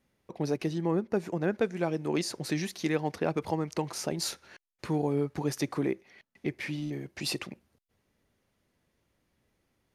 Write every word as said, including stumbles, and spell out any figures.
Donc on les a quasiment même pas vu, on n'a même pas vu l'arrêt de Norris, on sait juste qu'il est rentré à peu près en même temps que Sainz pour, euh, pour rester collé. Et puis, euh, puis c'est tout.